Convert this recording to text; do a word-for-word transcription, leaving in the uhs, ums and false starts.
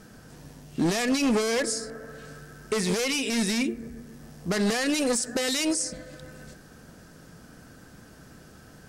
Learning words is very easy, but learning spellings